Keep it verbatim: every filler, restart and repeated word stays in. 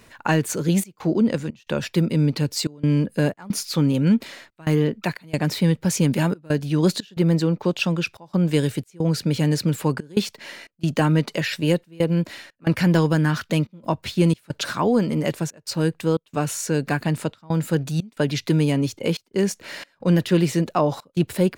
als Risiko unerwünschter Stimmimitationen äh, ernst zu nehmen, weil da kann ja ganz viel mit passieren. Wir haben über die juristische Dimension kurz schon gesprochen, Verifizierungsmechanismen vor Gericht, die damit erschwert werden. Man kann darüber nachdenken, ob hier nicht Vertrauen in etwas erzeugt wird, was äh, gar kein Vertrauen verdient, weil die Stimme ja nicht echt ist. Und natürlich sind auch Deepfake